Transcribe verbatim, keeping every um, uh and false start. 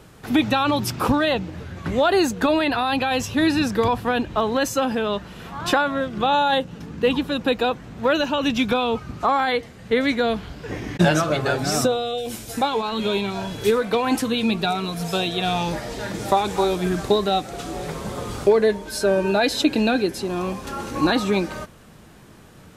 McDonald's crib. What is going on, guys? Here's his girlfriend, Alyssa Hill. Trevor, bye. Thank you for the pickup. Where the hell did you go? All right, here we go. So, about a while ago, you know, we were going to leave McDonald's, but, you know, Frog Boy over here pulled up, ordered some nice chicken nuggets, you know, nice drink.